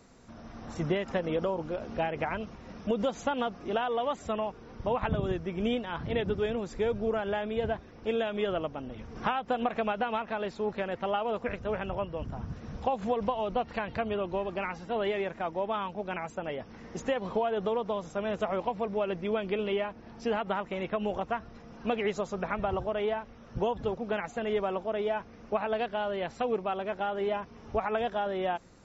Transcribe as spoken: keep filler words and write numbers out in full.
siddeetan iyo dhowr gaari gacan muddo sanad ilaa laba sano ba waxa la wada digniin ah inay dadweynuhu iskaga guuraan laamiyada in laamiyada la banneeyo haatan marka maadaama halkan la isugu keenay tallaabada ku xigta waxay noqon doontaa qof walba oo dadkan ka mid ah goob ganacsatada yar yarka goobahan ku ganacsanaya steepka koowaad ee dawladda hoose sameynaysa waxa qof walba waa la diiwaan gelinayaa sida hadda halkan inay ka muuqata magaciisa saddexan baa la qorayaa goobta uu ku ganacsanayay baa la qorayaa waxa laga qaadayaa sawir baa laga qaadayaa waxa laga qaadayaa